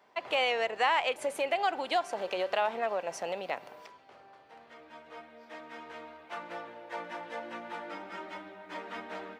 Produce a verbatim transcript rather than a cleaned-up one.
Que de verdad eh, se sienten orgullosos de que yo trabaje en la gobernación de Miranda.